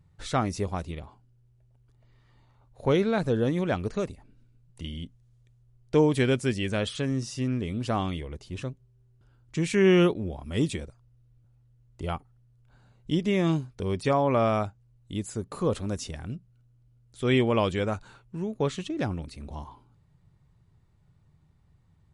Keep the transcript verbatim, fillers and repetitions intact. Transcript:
上一期话题聊，回来的人有两个特点：第一，都觉得自己在身心灵上有了提升，只是我没觉得；第二，一定都交了一次课程的钱。所以我老觉得，如果是这两种情况，